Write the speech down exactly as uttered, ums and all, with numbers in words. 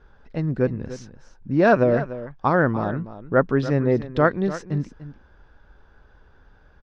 and goodness. The other, Ahriman, represented darkness and